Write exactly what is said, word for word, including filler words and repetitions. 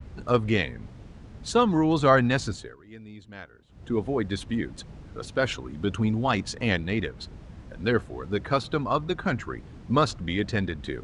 of game. Some rules are necessary in these matters to avoid disputes, especially between whites and natives, and therefore the custom of the country must be attended to.